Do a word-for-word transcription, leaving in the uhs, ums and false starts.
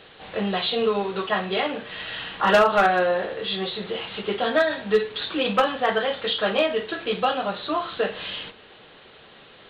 une machine d'eau canadienne. Alors, euh, je me suis dit, c'est étonnant, de toutes les bonnes adresses que je connais, de toutes les bonnes ressources,